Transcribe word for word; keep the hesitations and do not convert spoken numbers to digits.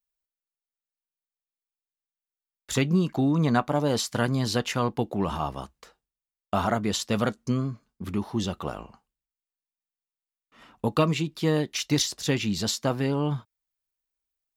Přední kůň na pravé straně začal pokulhávat a hrabě Steverton v duchu zaklel. Okamžitě čtyřstřeží zastavil